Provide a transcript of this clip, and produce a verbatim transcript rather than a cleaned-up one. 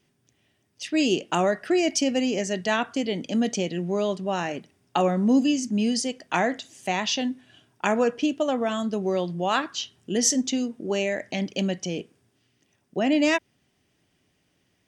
Three, our creativity is adopted and imitated worldwide. Our movies, music, art, fashion are what people around the world watch, listen to, wear, and imitate. When in Africa,